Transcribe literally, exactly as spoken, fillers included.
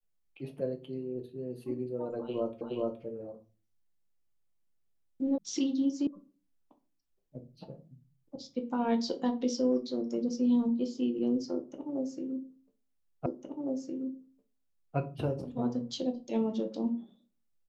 किस तरह की सीरीज वगैरह की बात कर बात कर रहे हो? सीरीज। अच्छा। उसके पार्ट्स एपिसोड्स होते हैं, जैसे यहाँ के सीरियल्स होते हैं वैसे ही होते हैं वैसे ही। अच्छा अच्छा। बहुत अच्छे लगते हैं मुझे तो।